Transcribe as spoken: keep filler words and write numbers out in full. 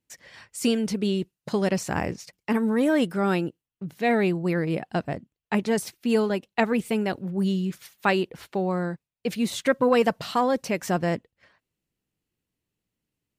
seem to be politicized. And I'm really growing very weary of it. I just feel like everything that we fight for, if you strip away the politics of it,